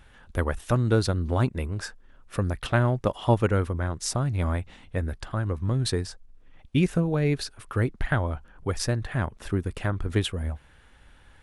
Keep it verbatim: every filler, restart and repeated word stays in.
There were thunders and lightnings from the cloud that hovered over Mount Sinai in the time of Moses. Ether waves of great power were sent out through the camp of Israel.